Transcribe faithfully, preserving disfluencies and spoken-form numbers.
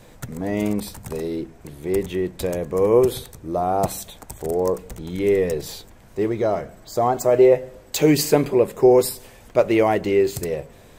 means the vegetables last for years. There we go. Science idea. Too simple, of course, but the idea is there.